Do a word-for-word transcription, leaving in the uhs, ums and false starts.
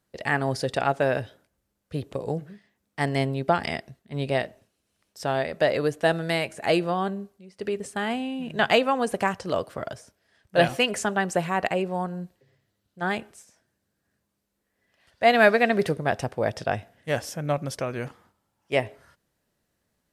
and also to other people, mm-hmm. and then you buy it and you get, so, but it was Thermomix. Avon used to be the same. No, Avon was the catalogue for us. But yeah. I think sometimes they had Avon nights. But anyway, we're going to be talking about Tupperware today. Yes, and not nostalgia. Yeah.